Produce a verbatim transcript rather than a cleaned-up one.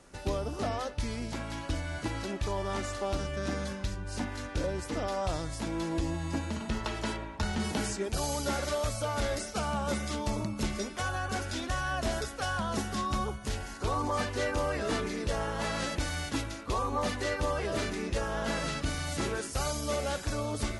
Fuera a ti, en todas partes estás tú. Si en una rosa estás tú, en cada respirar estás tú. ¿Cómo te voy a olvidar? ¿Cómo te voy a olvidar? Si besando la cruz